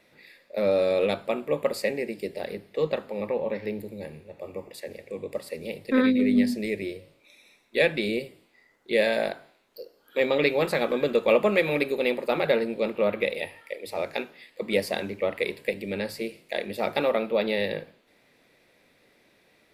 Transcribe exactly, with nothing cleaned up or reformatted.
delapan puluh persen diri kita itu terpengaruh oleh lingkungan, delapan puluh persen ya, dua puluh persennya itu dari dirinya sendiri. Jadi ya memang lingkungan sangat membentuk, walaupun memang lingkungan yang pertama adalah lingkungan keluarga ya. Kayak misalkan kebiasaan di keluarga itu kayak gimana sih, kayak misalkan orang tuanya